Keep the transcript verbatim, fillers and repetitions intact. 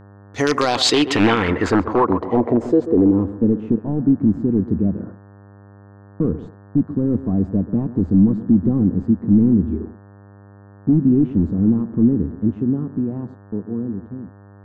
Paragraphs eight to nine is important and consistent enough that it should all be considered together. First, he clarifies that baptism must be done as he commanded you. Deviations are not permitted and should not be asked for or entertained.